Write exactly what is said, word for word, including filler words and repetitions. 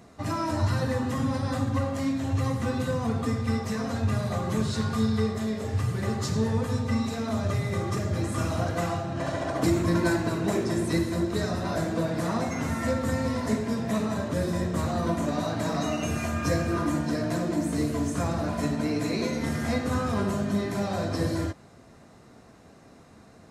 मुश्किल है मैं छोड़ दिया रे जग सारा, इतना न मुझसे तो प्यार बढ़ा कि मैं एक बादल आवारा। जन्म जन्म से साथ तेरे है नाम मेरा जल।